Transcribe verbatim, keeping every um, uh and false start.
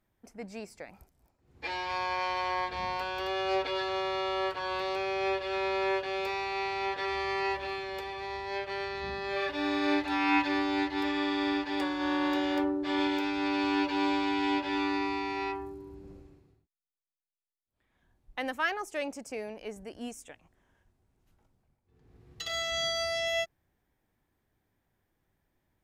to the G string. And the final string to tune is the E string.